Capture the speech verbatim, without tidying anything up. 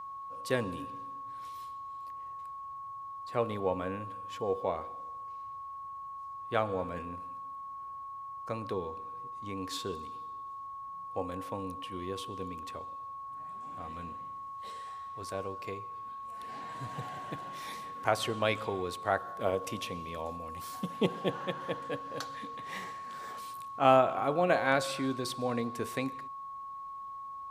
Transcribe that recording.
真理。求你我们说话，让我们更多认识你。我们奉主耶稣的名求，阿门。Was that okay? Pastor Michael was pract- uh, teaching me all morning. uh, I want to ask you this morning to think